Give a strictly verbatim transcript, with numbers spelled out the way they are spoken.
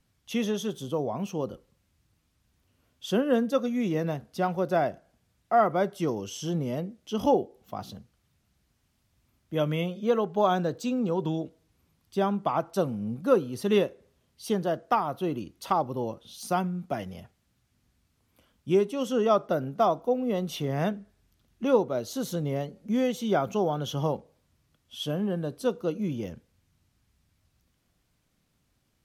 其实是指着王说的。神人这个预言呢，将会在二百九十年之后发生，表明耶罗波安的金牛犊将把整个以色列陷在大罪里差不多三百年，也就是要等到公元前六百四十年约西亚做王的时候，神人的这个预言。